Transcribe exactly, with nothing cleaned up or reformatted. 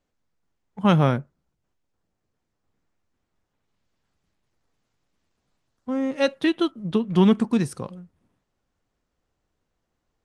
はいはい。えー、え、というと、ど、どの曲ですか？